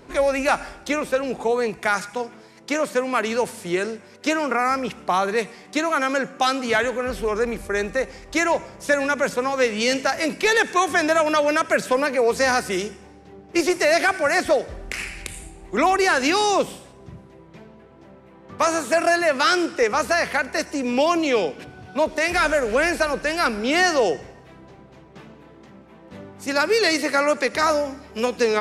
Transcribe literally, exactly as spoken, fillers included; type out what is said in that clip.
Que vos digas, quiero ser un joven casto, quiero ser un marido fiel, quiero honrar a mis padres, quiero ganarme el pan diario con el sudor de mi frente, quiero ser una persona obediente. ¿En qué le puede ofender a una buena persona que vos seas así? Y si te deja por eso, gloria a Dios. Vas a ser relevante, vas a dejar testimonio. No tengas vergüenza, no tengas miedo. Si la Biblia dice que algo es pecado, no tengas